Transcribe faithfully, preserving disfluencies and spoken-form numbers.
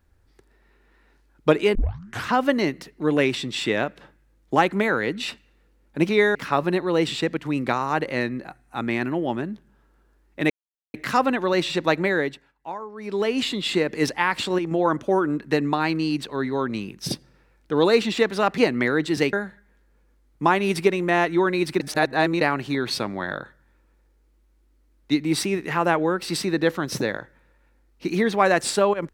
But in covenant relationship, like marriage, I think here, covenant relationship between God and a man and a woman, in a covenant relationship like marriage, our relationship is actually more important than my needs or your needs. The relationship is up here. Marriage is a, my needs getting met, your needs getting met, I mean down here somewhere. Do you see how that works? You see the difference there? Here's why that's so important.